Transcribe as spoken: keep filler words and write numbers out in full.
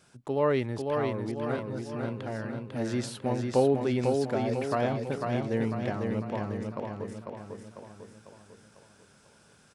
Glory in his glory power, relentless and untiring, as he swung boldly in the sky, triumphantly bearing down upon their foes.